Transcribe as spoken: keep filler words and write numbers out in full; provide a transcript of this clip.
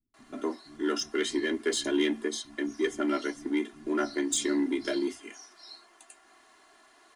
Los presidentes salientes empiezan a recibir una pensión vitalicia.